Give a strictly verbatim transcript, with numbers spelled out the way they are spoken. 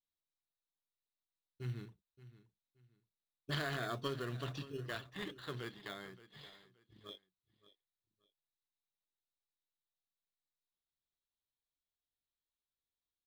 Mhm, mhm, mhm. Eh, a poi per un partito di carte, praticamente. Ma-